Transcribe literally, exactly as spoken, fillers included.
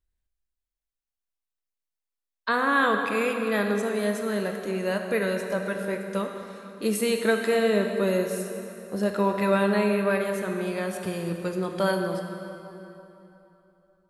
Ah, okey, mira, no sabía eso de la actividad, pero está perfecto. Y sí, creo que, pues, o sea, como que van a ir varias amigas que, pues, no todas nos